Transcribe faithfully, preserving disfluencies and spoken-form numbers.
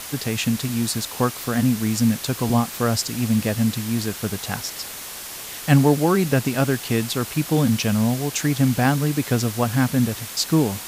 hesitation to use his quirk for any reason. It took a lot for us to even get him to use it for the tests. And we're worried that the other kids or people in general will treat him badly because of what happened at his school.